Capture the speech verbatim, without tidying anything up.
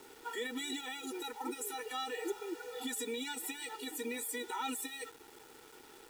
फिर भी जो है उत्तर प्रदेश सरकार किस नियत से, किस सिद्धांत से